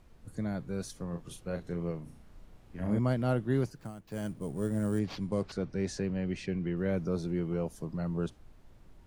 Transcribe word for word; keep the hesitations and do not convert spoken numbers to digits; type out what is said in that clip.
looking at this from a perspective of, you know, we might not agree with the content, but we're going to read some books that they say maybe shouldn't be read. Those will be available for members.